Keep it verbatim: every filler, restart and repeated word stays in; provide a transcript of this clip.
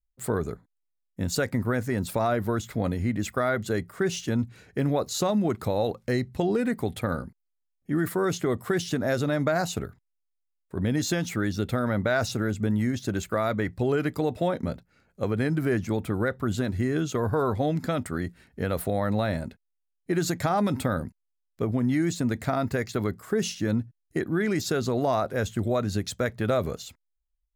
further. In Second Corinthians five, verse twenty, he describes a Christian in what some would call a political term. He refers to a Christian as an ambassador. For many centuries, the term ambassador has been used to describe a political appointment of an individual to represent his or her home country in a foreign land. It is a common term, but when used in the context of a Christian, it really says a lot as to what is expected of us.